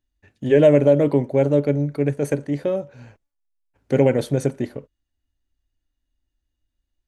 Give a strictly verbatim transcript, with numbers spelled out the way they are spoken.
Yo la verdad no concuerdo con, con este acertijo, pero bueno, es un acertijo.